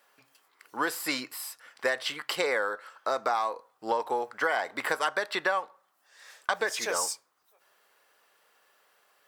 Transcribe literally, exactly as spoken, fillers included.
receipts that you care about local drag? Because I bet you don't. I bet it's you just, don't.